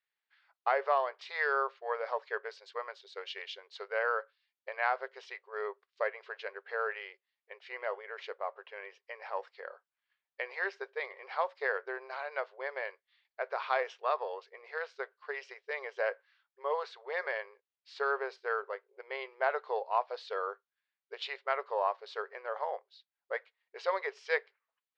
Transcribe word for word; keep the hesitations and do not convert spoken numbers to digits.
I volunteer for the Healthcare Business Women's Association, so they're an advocacy group fighting for gender parity and female leadership opportunities in healthcare. And here's the thing, in healthcare, there are not enough women at the highest levels. And here's the crazy thing is that most women serve as their, like, the main medical officer, the chief medical officer in their homes. Like, if someone gets sick